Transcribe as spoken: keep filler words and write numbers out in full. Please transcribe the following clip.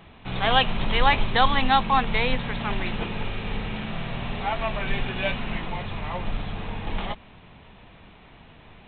I like, they like doubling up on days for some reason. I remember they did that to me once when I was in school.